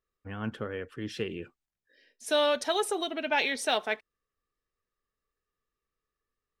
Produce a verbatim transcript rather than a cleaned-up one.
Right on, Tori. I appreciate you. So tell us a little bit about yourself. I